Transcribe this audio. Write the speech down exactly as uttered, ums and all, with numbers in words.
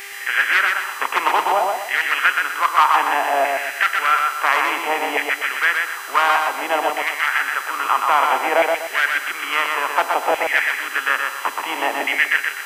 الجزيرة يتم غدوة يوم الغد نتوقع أن تقوى تعريج هذه التقلبات، ومن المتوقع أن تكون الأمطار غزيرة وبكميات قد تصل إلى حدود ستين ملم.